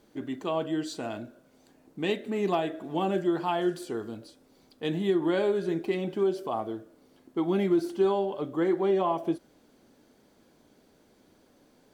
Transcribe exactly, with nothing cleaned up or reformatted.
to be called your son. Make me like one of your hired servants. And he arose and came to his father. But when he was still a great way off, his